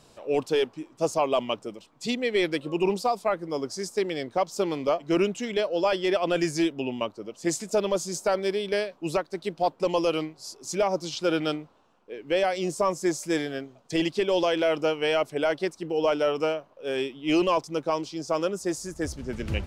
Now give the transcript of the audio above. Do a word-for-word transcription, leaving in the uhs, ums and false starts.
ortaya tasarlanmaktadır. Teamweare'deki bu durumsal farkındalık sisteminin kapsamında görüntüyle olay yeri analizi bulunmaktadır. Sesli tanıma sistemleriyle uzaktaki patlamaların, silah atışlarının veya insan seslerinin, tehlikeli olaylarda veya felaket gibi olaylarda yığın altında kalmış insanların sessiz tespit edilmektedir.